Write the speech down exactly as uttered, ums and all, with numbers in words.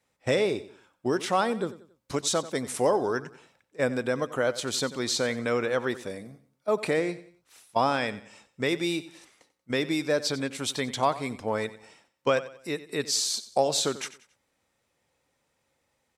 hey, we're trying to put something forward, and the Democrats are simply saying no to everything. Okay, fine. Maybe, maybe that's an interesting talking point, but it, it's also tr-